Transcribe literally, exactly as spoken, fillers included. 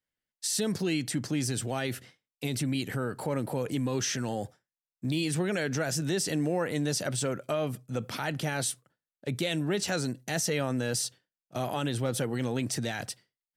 simply to please his wife and to meet her quote unquote emotional needs. We're going to address this and more in this episode of the podcast. Again, Rich has an essay on this uh, on his website. We're going to link to that